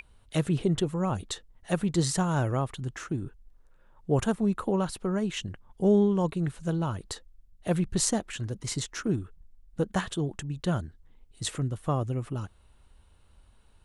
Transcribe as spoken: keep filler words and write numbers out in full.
every hint of right, every desire after the true, whatever we call aspiration, all longing for the light, every perception that this is true, that that ought to be done, is from the Father of light.